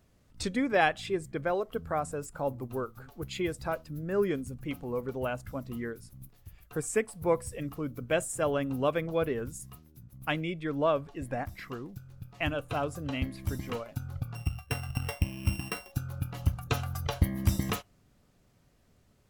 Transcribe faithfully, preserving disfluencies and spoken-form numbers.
To do that, she has developed a process called The Work, which she has taught to millions of people over the last twenty years. Her six books include the best-selling Loving What Is, I Need Your Love, Is That True?, and A Thousand Names for Joy.